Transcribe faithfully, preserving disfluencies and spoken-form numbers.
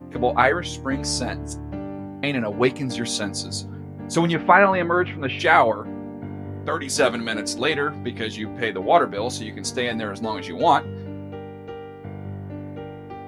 Irish Spring scent and awakens your senses. So when you finally emerge from the shower thirty-seven minutes later, because you pay the water bill so you can stay in there as long as you want,